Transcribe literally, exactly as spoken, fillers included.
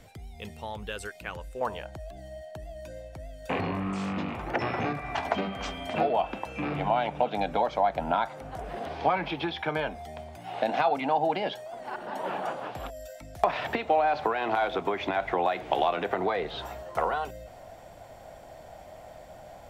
in Palm Desert, California. Oh, uh, do you mind closing the door so I can knock? Why don't you just come in? Then how would you know who it is? People ask for Anheuser-Busch Natural Light a lot of different ways. Around